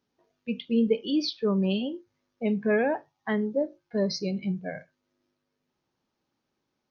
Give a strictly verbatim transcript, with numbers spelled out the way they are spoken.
between the East Roman Emperor and the Persian Emperor.